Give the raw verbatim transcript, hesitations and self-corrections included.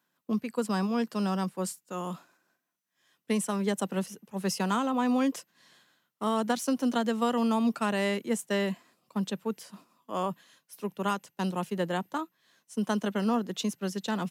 un picuț mai mult, uneori am fost uh, prinsă în viața profesională mai mult, uh, dar sunt într-adevăr un om care este conceput, uh, structurat pentru a fi de dreapta. Sunt antreprenor de cincisprezece ani, am